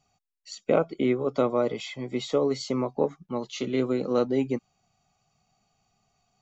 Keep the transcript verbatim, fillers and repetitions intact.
Спят и его товарищи: веселый Симаков, молчаливый Ладыгин.